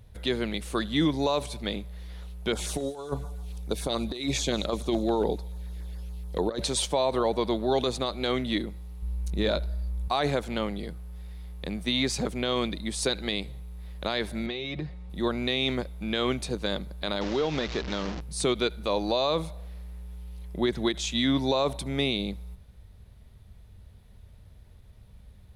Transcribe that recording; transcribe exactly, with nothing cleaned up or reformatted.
given me, for you loved me before the foundation of the world. O righteous Father, although the world has not known you, yet I have known you, and these have known that you sent me, and I have made your name known to them, and I will make it known, so that the love with which you loved me